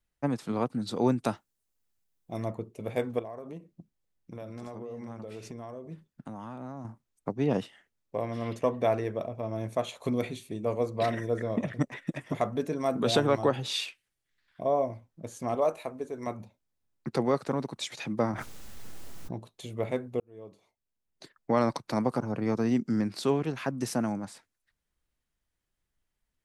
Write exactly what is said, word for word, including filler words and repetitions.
جامد في اللغات من زمان. وانت؟ انا كنت بحب العربي لان انت انا ابويا طبيعي وامي العربي. مدرسين عربي. انا آه. طبيعي. فانا متربي عليه بقى، فما ينفعش اكون وحش فيه، ده غصب عني لازم ابقى حلو. وحبيت يبقى المادة يعني شكلك مع وحش. اه بس مع الوقت حبيت المادة. طب وايه اكتر مادة كنتش بتحبها؟ ما كنتش بحب الرياضة. ولا انا كنت انا بكره الرياضة دي من صغري لحد ثانوي مثلا.